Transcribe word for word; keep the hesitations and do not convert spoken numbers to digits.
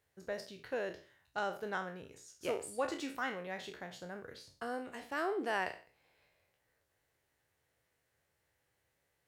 as best you could of the nominees. So yes. What did you find when you actually crunched the numbers? Um, I found that